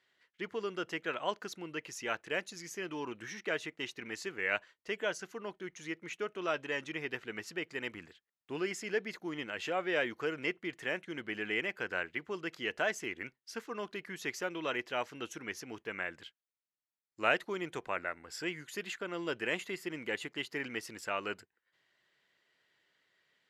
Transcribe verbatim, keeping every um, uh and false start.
Ripple'ın da tekrar alt kısmındaki siyah trend çizgisine doğru düşüş gerçekleştirmesi veya tekrar sıfır nokta üç yüz yetmiş dört dolar direncini hedeflemesi beklenebilir. Dolayısıyla Bitcoin'in aşağı veya yukarı net bir trend yönü belirleyene kadar Ripple'daki yatay seyrin sıfır nokta iki yüz seksen dolar etrafında sürmesi muhtemeldir. Litecoin'in toparlanması yükseliş kanalına direnç testinin gerçekleştirilmesini sağladı.